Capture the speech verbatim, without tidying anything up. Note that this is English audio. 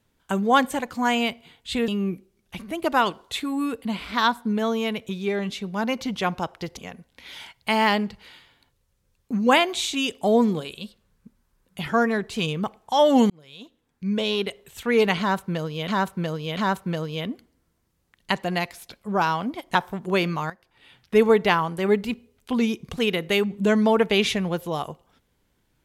I once had a client, she was making, I think about two and a half million a year, and she wanted to jump up to ten. And when she only, her and her team only made three and a half million, half million, half million at the next round, halfway mark, they were down. They were depleted. They, their motivation was low.